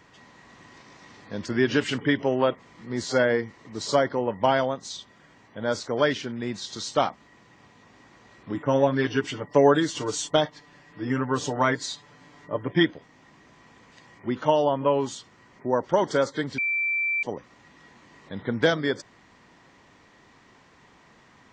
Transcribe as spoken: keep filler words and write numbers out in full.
And to the Egyptian people, let me say, the cycle of violence and escalation needs to stop. We call on the Egyptian authorities to respect the universal rights of the people. We call on those who are protesting to fully and condemn the